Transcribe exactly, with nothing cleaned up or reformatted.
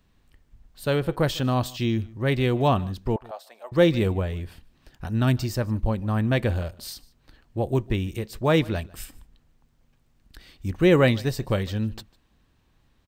So if a question asked you, Radio one is broadcasting a radio wave at ninety-seven point nine megahertz, what would be its wavelength? You'd rearrange this equation